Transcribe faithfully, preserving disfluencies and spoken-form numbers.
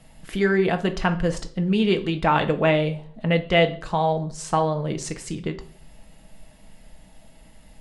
fury of the tempest immediately died away, and a dead calm sullenly succeeded.